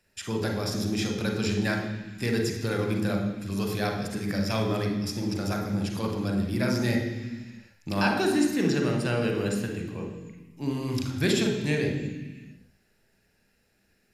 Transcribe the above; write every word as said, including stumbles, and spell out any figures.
školu, tak vlastne som išiel, pretože mňa tie veci, ktoré robím, teda filozofia a estetika, zaujímali vlastne už na základnej škole pomerne výrazne. No a... Ako zistím, že mám záujem o estetiku? Mm, vieš čo? Neviem.